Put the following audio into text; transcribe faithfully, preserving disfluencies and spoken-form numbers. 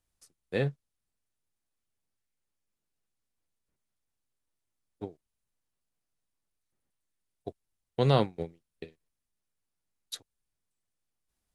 ね。そう。ココナンも見て、そう